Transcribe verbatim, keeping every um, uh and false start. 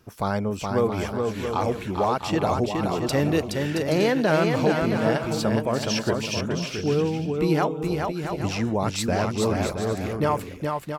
Finals Rodeo. I hope you watch it. I hope you attend it. And I'm hoping that some of our descriptions will be helpful as you watch that rodeo. Now, now, now.